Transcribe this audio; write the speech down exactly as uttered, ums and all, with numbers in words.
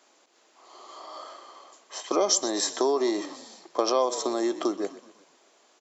страшные истории пожалуйста на ютубе